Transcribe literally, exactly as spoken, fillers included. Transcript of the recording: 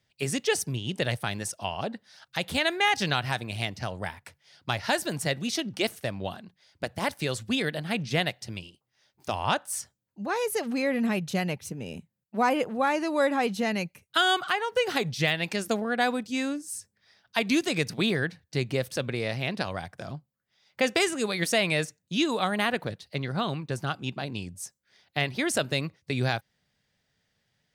Is it just me that I find this odd? I can't imagine not having a hand-towel rack. My husband said we should gift them one, but that feels weird and hygienic to me. Thoughts? Why is it weird and hygienic to me? Why why the word hygienic? Um, I don't think hygienic is the word I would use. I do think it's weird to gift somebody a hand-towel rack, though. Because basically what you're saying is, you are inadequate and your home does not meet my needs. And here's something that you have